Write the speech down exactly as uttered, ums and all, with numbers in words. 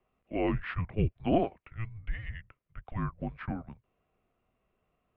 I should hope not, indeed, declared Moncharmin.